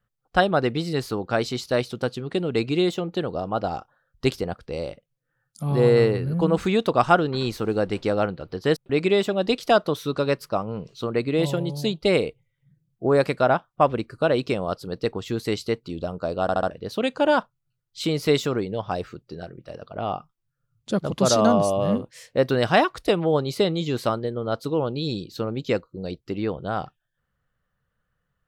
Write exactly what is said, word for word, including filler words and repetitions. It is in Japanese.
大麻でビジネスを開始したい人たち向けのレギュレーションっていうのがまだできてなくて、で、この冬とか春にそれが出来上がるんだって。で、レギュレーションができた後数ヶ月間、そのレギュレーションについて、公から、パブリックから意見を集めてこう修正してっていう段階があるので、それから申請書類の配布ってなるみたいだから、じゃあ今年なんですね。えっとね、早くてもにせんにじゅうさんねんの夏頃に、その三木谷君が言ってるような、